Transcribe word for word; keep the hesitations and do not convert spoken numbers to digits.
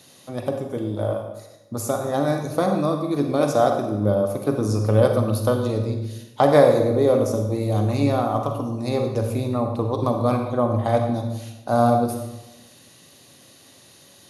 يعني حتة ال بس يعني فاهم إن هو بييجي في دماغي ساعات ال فكرة الذكريات والنوستالجيا دي حاجة إيجابية والّا سلبية؟ يعني هي أعتقد إن هي بتدفينا وبتربطنا بجوانب حلوة من حياتنا. آآ بت